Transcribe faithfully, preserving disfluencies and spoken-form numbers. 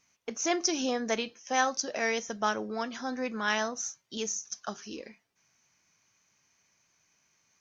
It seemed to him that it fell to earth about one hundred miles east of here.